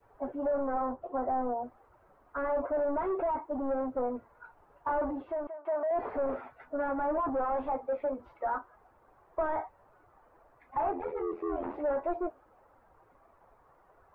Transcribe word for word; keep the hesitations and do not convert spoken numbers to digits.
if you don't know what I am. I'm putting Minecraft videos and I'll be showing you around my mobile. I had different stuff, but I had different things, you know, this is